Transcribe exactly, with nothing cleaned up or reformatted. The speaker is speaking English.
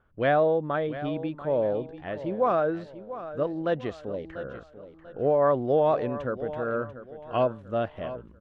Well might he be called, as he was, the legislator, or law interpreter of the heavens.